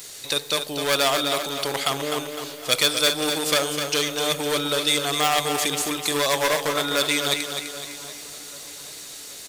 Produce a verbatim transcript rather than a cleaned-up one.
تتقوا ولعلكم ترحمون فكذبوه فأنجيناه والذين معه في الفلك وأغرقنا الذين